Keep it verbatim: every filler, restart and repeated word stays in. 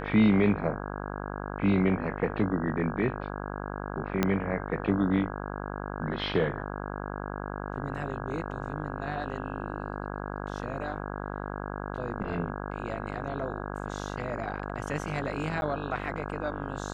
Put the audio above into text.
في منها في منها كاتيجوري للبيت وفي منها كاتيجوري للشارع. في منها للبيت وفي منها للشارع. طيب مم. يعني انا لو في الشارع اساسي هلاقيها ولا حاجة كده مش